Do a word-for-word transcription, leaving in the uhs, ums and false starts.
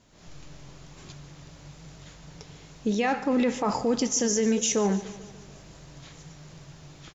Яковлев охотится за мечом.